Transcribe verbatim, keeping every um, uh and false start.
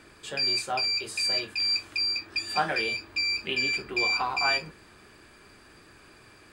Turn result is saved. Finally, we need to do a hard iron.